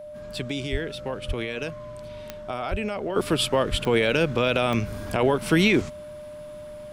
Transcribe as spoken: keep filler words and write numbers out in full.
to be here at Sparks Toyota. Uh, I do not work for Sparks Toyota, but um, I work for you.